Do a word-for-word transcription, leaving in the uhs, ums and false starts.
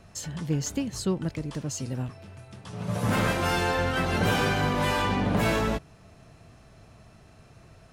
Vesti su Margarita Vasileva.